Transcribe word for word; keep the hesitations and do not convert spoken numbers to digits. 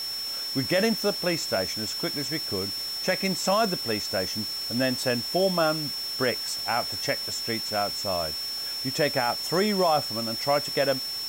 We'd get into the police station as quickly as we could, check inside the police station and then send four-man bricks out to check the streets outside. You take out three riflemen and try to get them